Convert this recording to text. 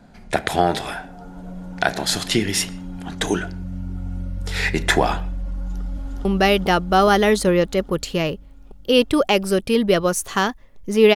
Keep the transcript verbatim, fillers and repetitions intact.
t'apprendre à t'en sortir ici, en tôle. Et toi? মুম্বাইৰ ডাব্বাৱালাৰ জৰিয়তে পঠিয়াই এইটো এক জটিল ব্যৱস্থা যি